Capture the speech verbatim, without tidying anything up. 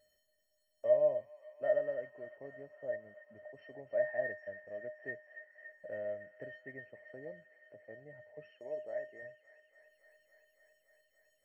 اه لا لا لا الك- الكورة دي اصلا يعني بتخش جون في اي حارس، يعني انت لو جبت آم، تير شتيجن شخصيا، انت فاهمني، هتخش برضه عادي يعني.